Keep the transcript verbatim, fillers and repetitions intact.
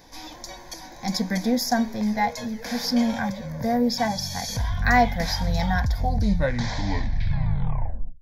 and to produce something that you personally are very satisfied with. I personally am not totally ready to look.